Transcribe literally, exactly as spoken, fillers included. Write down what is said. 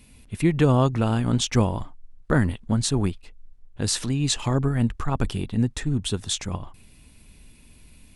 If your dog lie on straw, burn it once a week, as fleas harbor and propagate in the tubes of the straw.